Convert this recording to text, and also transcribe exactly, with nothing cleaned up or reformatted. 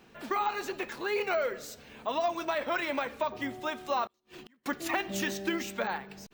Prada's at the cleaners, along with my hoodie and my fuck you flip-flops. You pretentious douchebags.